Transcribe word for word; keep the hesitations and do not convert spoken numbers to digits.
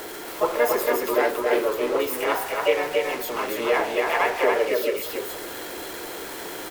Otras estructuras de los budistas eran en su mayoría de carácter religioso.